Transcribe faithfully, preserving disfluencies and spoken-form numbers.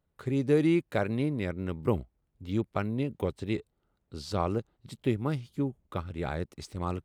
خریدٲری کرنہِ نیرنہٕ برٛونٛہہ دِیِو پنٛنہِ گو٘ژرِ زالہِ زِ تُہۍ ما ہیٚکِو کانٛہہ رِعایت استعمال۔